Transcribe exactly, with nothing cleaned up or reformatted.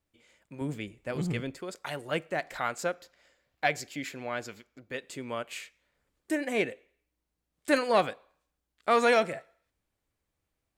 movie that was mm-hmm. given to us. I like that concept. Execution-wise, a bit too much. Didn't hate it. Didn't love it. I was like, okay.